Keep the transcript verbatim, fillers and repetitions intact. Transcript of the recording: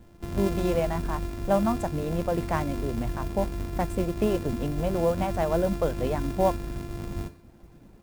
ดูดีเลยนะคะแล้วนอกจากนี้มีบริการอย่างอื่นไหมคะพวก facility อื่นเองไม่รู้แน่ใจว่าเริ่มเปิดหรือยังพวก